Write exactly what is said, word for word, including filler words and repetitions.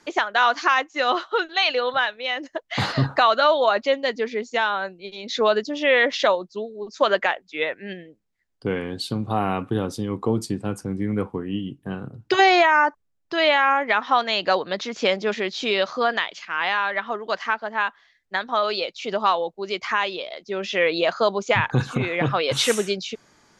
没想到他就泪流满面的，搞得我真的就是像您说的，就是手足无措的感觉。嗯，对，生怕不小心又勾起他曾经的回忆。嗯，对呀，对呀。然后那个我们之前就是去喝奶茶呀，然后如果她和她男朋友也去的话，我估计她也就是也喝不下去，然后也吃不进去。